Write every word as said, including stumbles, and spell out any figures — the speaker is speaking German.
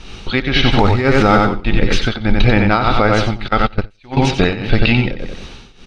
Britische Vorhersage und dem experimentellen Nachweis von Gravitationswellen vergingen